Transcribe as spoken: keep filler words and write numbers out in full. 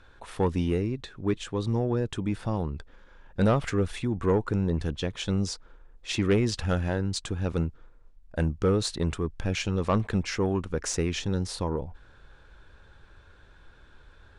for the aid which was nowhere to be found, and after a few broken interjections she raised her hands to heaven and burst into a passion of uncontrolled vexation and sorrow.